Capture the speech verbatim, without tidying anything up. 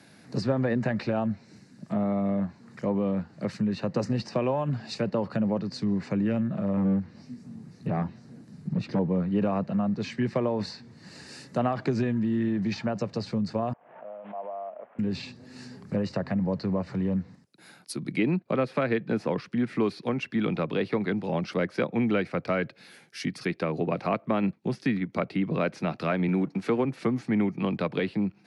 Das werden wir intern klären. Äh, ich glaube, öffentlich hat das nichts verloren. Ich werde auch keine Worte zu verlieren. Äh, ja, ich glaube, jeder hat anhand des Spielverlaufs danach gesehen, wie, wie schmerzhaft das für uns war. Ähm, aber öffentlich werde ich da keine Worte drüber verlieren. Zu Beginn war das Verhältnis aus Spielfluss und Spielunterbrechung in Braunschweig sehr ungleich verteilt. Schiedsrichter Robert Hartmann musste die Partie bereits nach drei Minuten für rund fünf Minuten unterbrechen.